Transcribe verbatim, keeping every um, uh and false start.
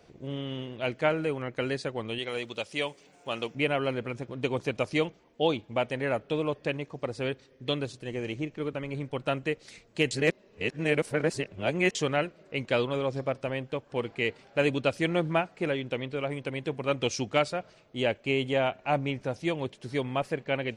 un alcalde, una alcaldesa, cuando llega a la Diputación, cuando viene a hablar de plan de concertación, hoy va a tener a todos los técnicos para saber dónde se tiene que dirigir. Creo que también es importante que personal en cada uno de los departamentos, porque la Diputación no es más que el ayuntamiento de los ayuntamientos, por tanto su casa y aquella administración o institución más cercana que